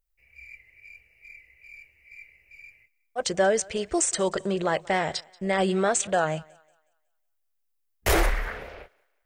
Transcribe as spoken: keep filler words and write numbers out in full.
What do those people talk at me like that? Now you must die.